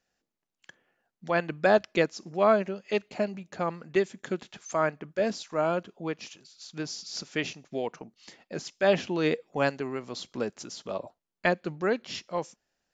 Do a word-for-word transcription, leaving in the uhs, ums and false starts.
When the bed gets wider, it can become difficult to find the best route which is with sufficient water, especially when the river splits as well. At the bridge of